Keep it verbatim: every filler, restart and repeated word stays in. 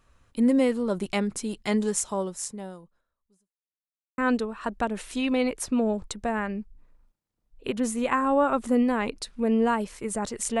In the middle of the empty, endless hall of snow, the candle had but a few minutes more to burn. It was the hour of the night when life is at its